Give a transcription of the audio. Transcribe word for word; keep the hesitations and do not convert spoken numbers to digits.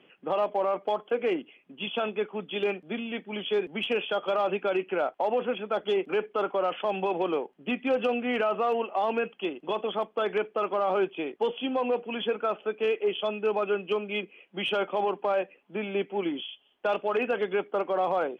ধরা পড়ার পর থেকেই জিশানকে খুঁজছিলেন দিল্লি পুলিশের বিশেষ শাখার আধিকারিকরা। অবশেষে তাকে গ্রেপ্তার করা সম্ভব হলো। দ্বিতীয় জঙ্গি রাজাউল আহমেদকে গত সপ্তাহে গ্রেপ্তার করা হয়েছে। পশ্চিমবঙ্গ পুলিশের কাছ থেকে এই সন্দেহভাজন জঙ্গির বিষয়ে খবর পায় দিল্লি পুলিশ, তারপরেই তাকে গ্রেপ্তার করা হয়।